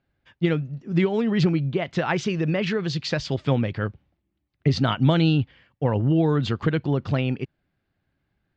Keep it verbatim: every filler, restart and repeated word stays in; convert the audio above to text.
You know, the only reason we get to, I say the measure of a successful filmmaker is not money or awards or critical acclaim.